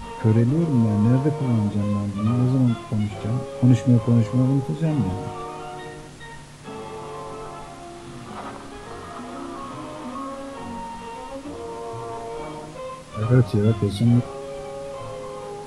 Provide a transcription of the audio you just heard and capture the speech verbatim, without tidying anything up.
Köreliyorum ya. Nerede kullanacağım ben bunu? Ne zaman konuşacağım? Konuşmaya konuşmaya unutacağım yani. Evet ya, kesinlikle.